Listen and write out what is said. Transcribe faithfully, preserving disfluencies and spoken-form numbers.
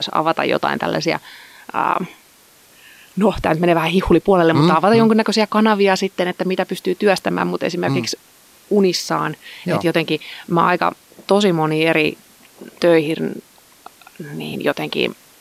avata jotain tällaisia, ää, no tämä menee vähän hihulipuolelle, mm, mutta avata mm. jonkinnäköisiä kanavia sitten, että mitä pystyy työstämään, mutta esimerkiksi mm. unissaan, että jotenkin mä aika tosi moni eri töihin niin jotenkin